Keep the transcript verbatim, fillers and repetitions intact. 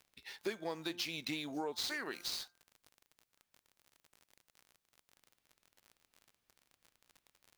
They won the G D World Series.